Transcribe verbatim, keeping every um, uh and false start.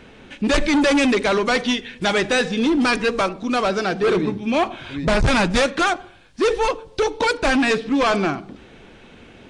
ndeki ndenge ndekalobaki na États-Unis malgré bankuna bazana de regroupement bazana de cas il faut tout compte en esprit wana